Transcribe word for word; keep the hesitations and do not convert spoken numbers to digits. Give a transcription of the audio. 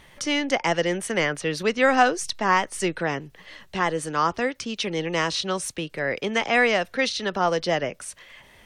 Tune to Evidence and Answers with your host, Pat Sukran. Pat is an author, teacher, and international speaker in the area of Christian apologetics.